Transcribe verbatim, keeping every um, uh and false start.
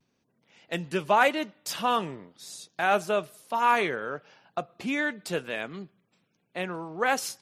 And divided tongues as of fire appeared to them and rested